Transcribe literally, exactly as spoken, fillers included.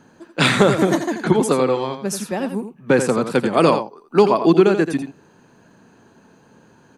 Comment ça va, Laura? Bah super, et vous? Bah ça va très bien. Alors, Laura, au-delà d'être une